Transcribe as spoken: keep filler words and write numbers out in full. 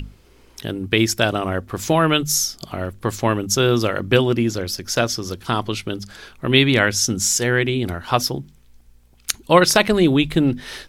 and base that on our performance, our performances, our abilities, our successes, accomplishments, or maybe our sincerity and our hustle. Or secondly, we can